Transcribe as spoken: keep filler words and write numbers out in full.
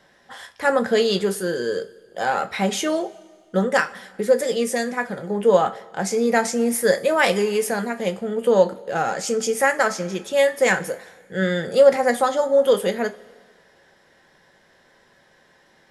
他们可以就是呃排休轮岗，比如说这个医生他可能工作呃星期一到星期四，另外一个医生他可以工作呃星期三到星期天这样子。嗯，因为他在双休工作，所以他的